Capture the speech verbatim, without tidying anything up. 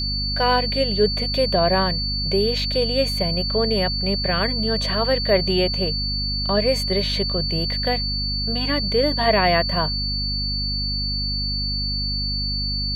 कारगिल युद्ध के दौरान देश के लिए सैनिकों ने अपने प्राण न्योछावर कर दिए थे और इस दृश्य को देखकर मेरा दिल भर आया था।